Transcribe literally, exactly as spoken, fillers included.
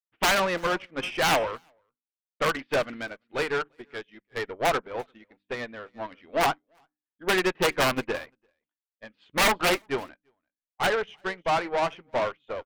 finally emerge from the shower thirty-seven minutes later because you pay the water bill so you can stay in there as long as you want. You're ready to take on the day and smell great doing it. Irish Spring Body Wash and Bar Soap